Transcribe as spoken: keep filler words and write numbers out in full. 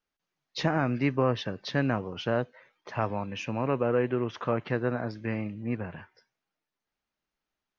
چه عمدی باشد چه نباشد توان شما را برای درست کار کردن از بین میبرد.